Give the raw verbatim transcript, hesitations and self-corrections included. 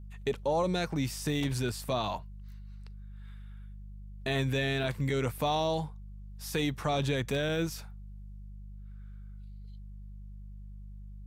it automatically saves this file. And then I can go to File, Save Project As.